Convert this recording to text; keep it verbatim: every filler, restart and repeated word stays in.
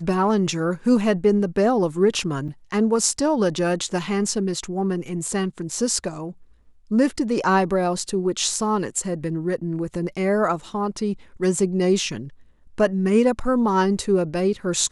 Ballinger, who had been the belle of Richmond and was still adjudged the handsomest woman in San Francisco, lifted the eyebrows to which sonnets had been written with an air of haughty resignation, but made up her mind to abate her